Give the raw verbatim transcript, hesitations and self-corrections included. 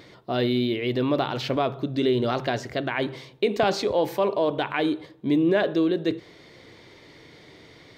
ay ciidamada al-shabaab ku dileen oo halkaas ka dhacay intaasi oo fal oo dhacay midna dawladda